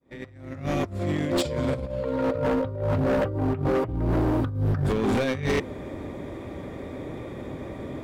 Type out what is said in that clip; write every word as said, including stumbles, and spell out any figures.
They are our future, though they